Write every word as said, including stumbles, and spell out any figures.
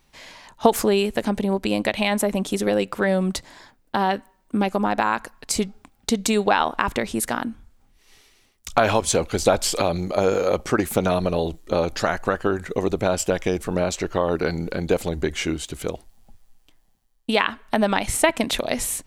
hopefully the company will be in good hands. I think he's really groomed uh, Michael Maybach to to do well after he's gone. I hope so, because that's um, a, a pretty phenomenal uh, track record over the past decade for MasterCard, and, and definitely big shoes to fill. Yeah. And then my second choice